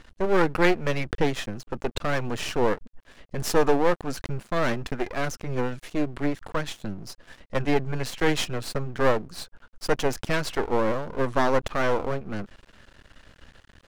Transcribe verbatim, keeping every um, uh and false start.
There were a great many patients, but the time was short, and so the work was confined to the asking of a few brief questions and the administration of some drugs, such as castor oil or volatile ointment.